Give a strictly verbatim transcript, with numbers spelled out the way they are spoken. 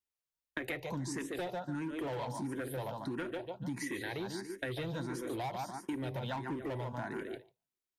Aquest concepte no inclou els llibres de lectura, diccionaris, agendes escolars i material complementari.